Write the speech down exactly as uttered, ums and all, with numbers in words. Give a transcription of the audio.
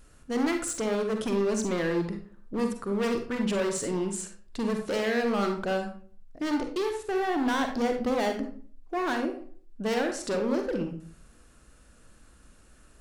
The next day the king was married, with great rejoicings, to the fair Ilonka, and if they are not yet dead, why, they are still living.